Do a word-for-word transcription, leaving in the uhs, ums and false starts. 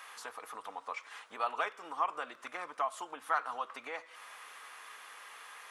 صيف ألفين وتمنتاشر. يبقى لغايه النهارده الاتجاه بتاع السوق بالفعل هو اتجاه